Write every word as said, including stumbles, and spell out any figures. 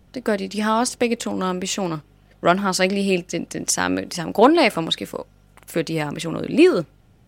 Det gør de. De har også begge to nogle ambitioner. Ron har så ikke lige helt den, den samme, det samme grundlag for måske at få føre de her ambitioner ud i livet.